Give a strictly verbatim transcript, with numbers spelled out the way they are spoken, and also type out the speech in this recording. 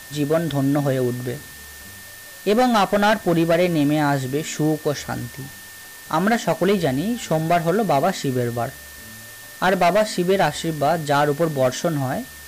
জীবন ধন্য হয়ে উঠবে এবং আপনার পরিবারে নেমে আসবে সুখ ও শান্তি। আমরা সকলেই জানি সোমবার হলো বাবা শিবের বার, আর বাবা শিবের আশীর্বাদ যার উপর বর্ষণ হয়